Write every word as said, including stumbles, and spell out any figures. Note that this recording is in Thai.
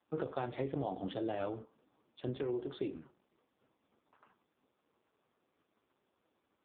เมื่อกับการใช้สมองของฉันแล้วฉันจะรู้ทุกสิ่ง